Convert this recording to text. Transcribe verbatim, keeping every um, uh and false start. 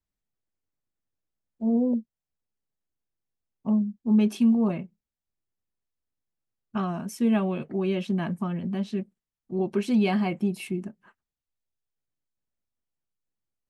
哦，哦，我没听过哎。啊，虽然我我也是南方人，但是我不是沿海地区的。